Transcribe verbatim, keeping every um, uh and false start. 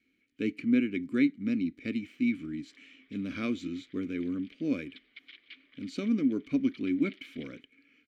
They committed a great many petty thieveries in the houses where they were employed, and some of them were publicly whipped for it,